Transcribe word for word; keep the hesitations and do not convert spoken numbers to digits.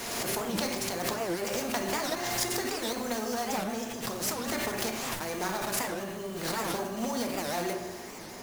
telefónica que usted la puede ver en pantalla. Si usted tiene alguna duda, llame y consulte, porque además va a pasar un rato muy agradable